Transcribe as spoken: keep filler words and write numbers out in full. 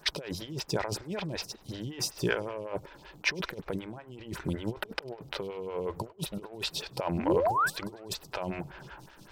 что есть размерность и есть э, четкое понимание рифмы. Не вот это вот э, гвоздь, гроздь, там, гвоздь, гроздь, там,